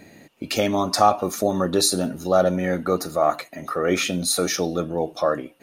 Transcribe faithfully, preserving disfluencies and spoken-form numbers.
He came on top of former dissident Vladimir Gotovac and Croatian Social Liberal Party.